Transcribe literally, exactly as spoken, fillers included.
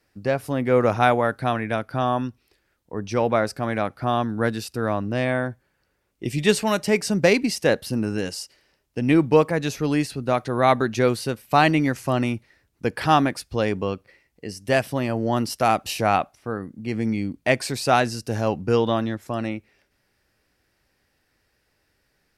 definitely go to high wire comedy dot com or joel byers comedy dot com. Register on there. If you just want to take some baby steps into this, the new book I just released with Doctor Robert Joseph, Finding Your Funny, the Comics Playbook, is definitely a one-stop shop for giving you exercises to help build on your funny.